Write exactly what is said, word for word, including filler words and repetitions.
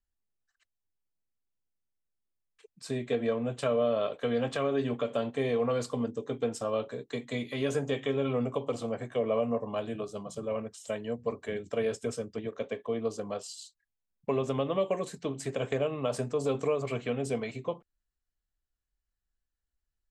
Sí, que había una chava, que había una chava de Yucatán que una vez comentó que pensaba que, que, que ella sentía que él era el único personaje que hablaba normal y los demás hablaban extraño porque él traía este acento yucateco y los demás, pues los demás no me acuerdo si, tu- si trajeran acentos de otras regiones de México.